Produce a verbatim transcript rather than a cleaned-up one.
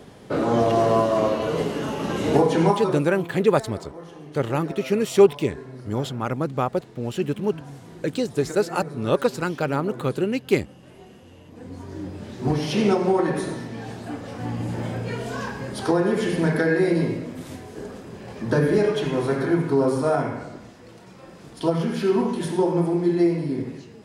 दंदरन खंज वचम तो रंग तो स्योद कह मे मरम्मत बापत पोंसु दितमुत अकिस दस्तस अत नकस रंग करनावने खतर न कह Мужчина молится, склонившись на колени, доверчиво закрыв глаза, сложивший руки словно в умилении,